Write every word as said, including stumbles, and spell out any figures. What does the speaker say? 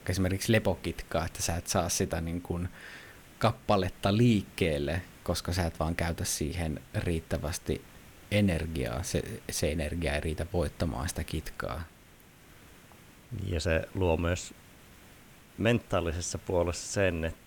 esimerkiksi lepokitkaa, että sä et saa sitä niin kuin kappaletta liikkeelle, koska sä et vaan käytä siihen riittävästi energiaa. Se, se energia ei riitä voittamaan sitä kitkaa. Ja se luo myös mentaalisessa puolessa sen, että